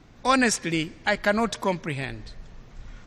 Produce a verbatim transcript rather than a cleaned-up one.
Honestly, I cannot comprehend.